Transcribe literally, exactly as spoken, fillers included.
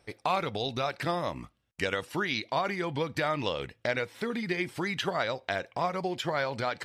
audible dot com. Get a free audiobook download and a thirty-day free trial at audible trial dot